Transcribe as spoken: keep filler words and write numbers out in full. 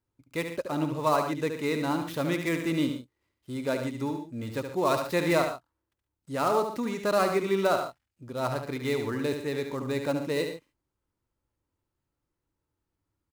ಕೆಟ್ಟ ಅನುಭವ ಆಗಿದ್ದಕ್ಕೆ ನಾನ್ ಕ್ಷಮೆ ಕೇಳ್ತೀನಿ. ಹೀಗಾಗಿದ್ದು ನಿಜಕ್ಕೂ ಆಶ್ಚರ್ಯ. ಯಾವತ್ತೂ ಈ ತರ ಆಗಿರ್ಲಿಲ್ಲ. ಗ್ರಾಹಕರಿಗೆ ಒಳ್ಳೆ ಸೇವೆ ಕೊಡ್ಬೇಕಂತ್ಲೇ